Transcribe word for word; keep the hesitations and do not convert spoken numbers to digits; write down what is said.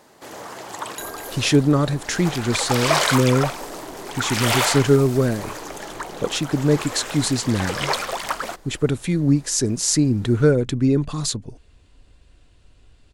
He should not have treated her so, no, he should not have sent her away, but she could make excuses now, which but a few weeks since seemed to her to be impossible.